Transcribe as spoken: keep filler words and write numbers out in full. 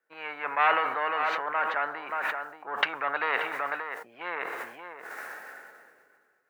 یہ مال و دولت، سونا چاندی، کوٹھی بنگلے بنگلے یہ یہ